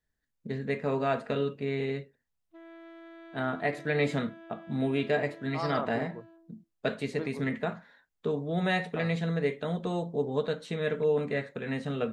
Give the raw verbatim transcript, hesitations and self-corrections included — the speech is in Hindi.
जैसे देखा होगा आजकल के एक्सप्लेनेशन, मूवी का हाँ एक्सप्लेनेशन हाँ आता है बिल्कुल पच्चीस से तीस बिल्कुल। मिनट का। तो वो मैं हाँ एक्सप्लेनेशन में देखता हूँ, तो वो बहुत अच्छी मेरे को उनके एक्सप्लेनेशन